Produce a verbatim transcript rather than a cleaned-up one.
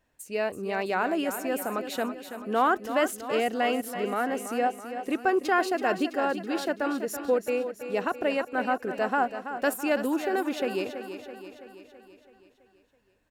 न्यायालयस्य समक्षं नॉर्थवेस्ट् एर्लाइन्स् विमानस्य त्रिपञ्चाशदधिक द्विशतं विस्फोटे यः प्रयत्नः कृतः तस्य दूषणविषये